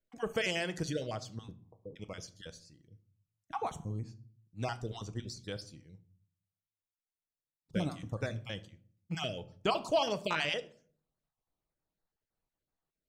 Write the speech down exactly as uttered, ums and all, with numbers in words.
super fan because you don't watch movies that anybody suggests to you. I watch movies. Not the ones that people suggest to you. Thank no, you. No, thank, thank you. No, don't qualify it.